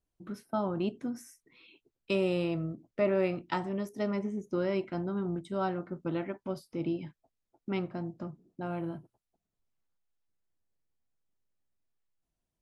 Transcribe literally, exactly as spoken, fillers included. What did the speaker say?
Pues favoritos. Em, pero en- hace unos tres meses estuve dedicándome mucho a lo que fue la repostería. Me encantó, la verdad.